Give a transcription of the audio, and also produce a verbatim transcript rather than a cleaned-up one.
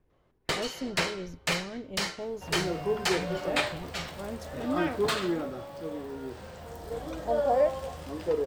Justin J was born in Holsville, Kentucky, Brunswick.